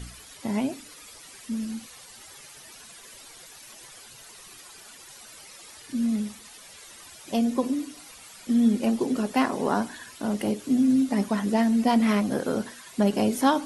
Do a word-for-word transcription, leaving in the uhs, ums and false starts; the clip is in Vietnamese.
Đấy. Ừ. Ừ. Em cũng ừ, em cũng có tạo uh, uh, cái tài khoản gian gian hàng ở mấy cái shop